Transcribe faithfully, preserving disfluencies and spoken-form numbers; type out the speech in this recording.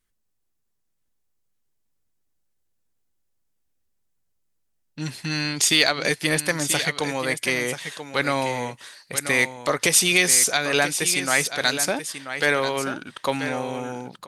Ujú, sí, a ve tiene este Ujú, sí, mensaje a ve como tiene de este que, mensaje como de que, bueno, este, bueno, ¿por qué este, sigues ¿por qué adelante si no hay sigues esperanza? adelante si no hay Pero esperanza? l Pero l como